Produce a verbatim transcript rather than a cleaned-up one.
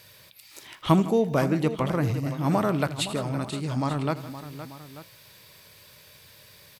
हमको बाइबल जब पढ़ रहे हैं, हमारा लक्ष्य क्या होना चाहिए? हमारा लक्ष्य